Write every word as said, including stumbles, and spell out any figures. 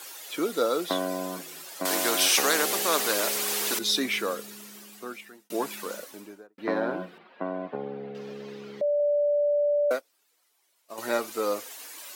two of those, and go straight up above that to the C sharp, third string, fourth fret, and do that again. I'll have the